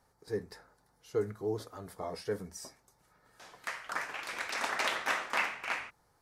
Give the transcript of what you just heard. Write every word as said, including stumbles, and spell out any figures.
sind. Schönen Gruß an Frau Steffens.